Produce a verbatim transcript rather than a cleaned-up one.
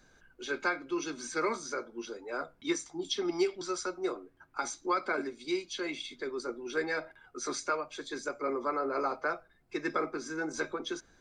że tak duży wzrost zadłużenia jest niczym nieuzasadniony, a spłata lwiej części tego zadłużenia została przecież zaplanowana na lata, kiedy pan prezydent zakończy